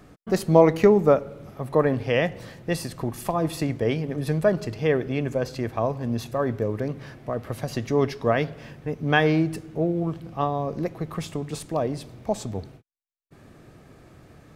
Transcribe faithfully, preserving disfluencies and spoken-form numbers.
This molecule that I've got in here, this is called five C B, and it was invented here at the University of Hull in this very building by Professor George Gray, and it made all our liquid crystal displays possible.